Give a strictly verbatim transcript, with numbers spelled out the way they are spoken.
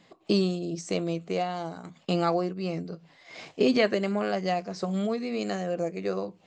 y se mete a, en agua hirviendo. Y ya tenemos la yaca, son muy divinas, de verdad que yo